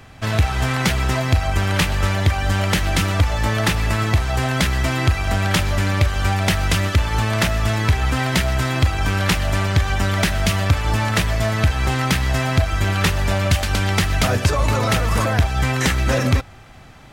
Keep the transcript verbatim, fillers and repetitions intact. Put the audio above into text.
I talk a lot of crap.